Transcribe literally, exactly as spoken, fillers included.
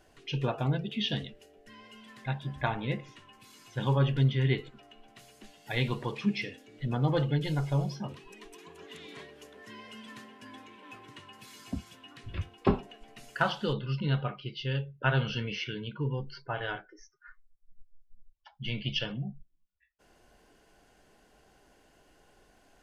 Przeplatane wyciszenie. Taki taniec cechować będzie rytm, a jego poczucie emanować będzie na całą salę. Każdy odróżni na parkiecie parę rzemieślników od pary artystów. Dzięki czemu